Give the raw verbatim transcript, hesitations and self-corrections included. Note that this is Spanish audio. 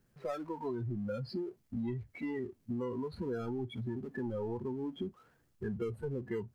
algo con el gimnasio y es que no, no se me da mucho, siento que me aburro mucho, entonces lo que